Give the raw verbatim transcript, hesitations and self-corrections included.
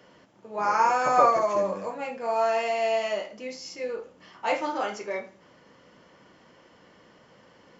Wow. Oh my god. Do you still are you following her on Instagram?